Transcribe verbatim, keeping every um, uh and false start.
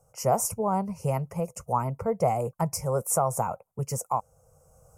just one hand-picked wine per day until it sells out, which is all.